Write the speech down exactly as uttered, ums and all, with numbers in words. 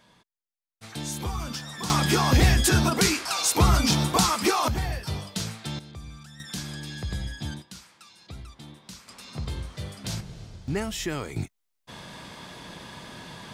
Sponge, bob your head to the beat. Sponge, bob your head. Now showing